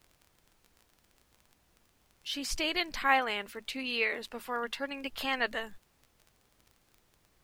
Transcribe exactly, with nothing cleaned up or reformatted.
She stayed in Thailand for two years before returning to Canada.